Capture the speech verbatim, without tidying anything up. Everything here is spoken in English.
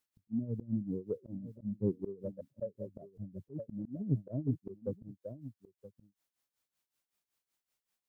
more than in your and and they were like a part of that conversation. And that was done with second done with second